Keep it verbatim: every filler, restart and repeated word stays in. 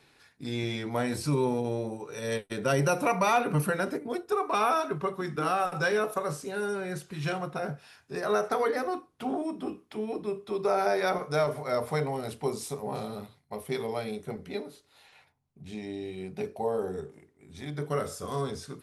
E, mas o, é, daí dá trabalho, a Fernanda tem muito trabalho para cuidar. Daí ela fala assim: ah, esse pijama tá. Ela tá olhando tudo, tudo, tudo. Aí ela, ela foi numa exposição, uma, uma feira lá em Campinas, de decor, de decorações.